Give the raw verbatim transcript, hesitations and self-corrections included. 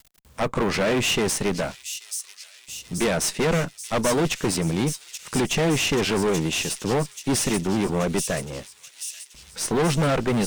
Окружающая среда. Биосфера – оболочка Земли, включающая живое вещество и среду его обитания. Сложно организованная